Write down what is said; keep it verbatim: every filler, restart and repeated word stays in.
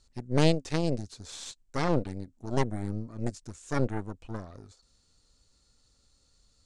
It maintained its astounding equilibrium amidst the thunder of applause.